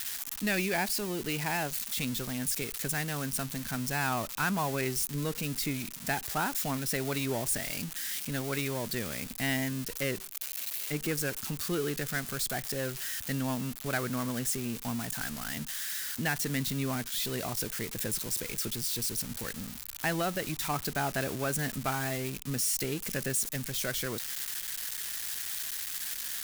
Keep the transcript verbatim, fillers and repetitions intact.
No, you absolutely have changed the landscape, because I know when something comes out, I'm always looking to that platform to say, what are you all saying? You know, what are you all doing? And it it gives a completely different perspective than norm, what I would normally see on my timeline. Not to mention, you actually also create the physical space, which is just as important. I love that you talked about that it wasn't by mistake that this infrastructure was.